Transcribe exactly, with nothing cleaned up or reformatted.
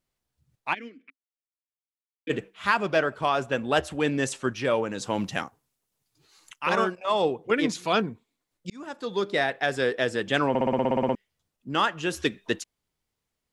I don't could have a better cause than let's win this for Joe in his hometown. I don't know. Winning's fun. You have to look at as a as a general, not just the the